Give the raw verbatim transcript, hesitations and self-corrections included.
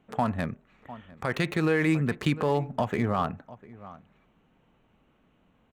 upon him, particularly the people of Iran.